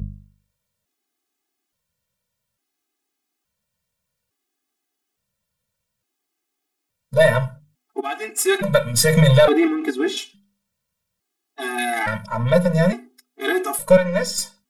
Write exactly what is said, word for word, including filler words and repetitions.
لا يا عم. وبعدين سيبك سيبك من اللعبه دي منكز وش. آه عامه يعني قرايه افكار الناس